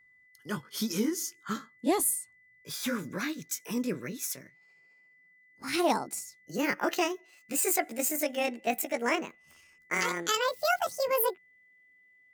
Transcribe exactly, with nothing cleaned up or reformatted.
No, he is? Yes. You're right. And Eraser. Wild. Yeah, okay. This is a this is a good that's a good lineup. Um, I, and I feel that he was a